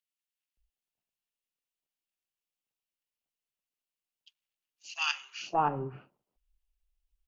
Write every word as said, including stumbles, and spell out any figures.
Five. Five.